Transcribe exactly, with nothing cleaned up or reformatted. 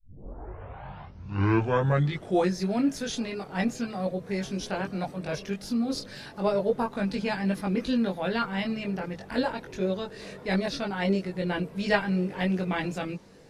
Weil man die Kohäsion zwischen den einzelnen europäischen Staaten noch unterstützen muss. Aber Europa könnte hier eine vermittelnde Rolle einnehmen, damit alle Akteure, wir haben ja schon einige genannt, wieder an einen gemeinsamen